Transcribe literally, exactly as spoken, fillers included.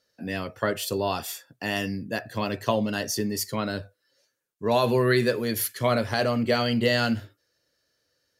now approach to life. And that kind of culminates in this kind of rivalry that we've kind of had on going down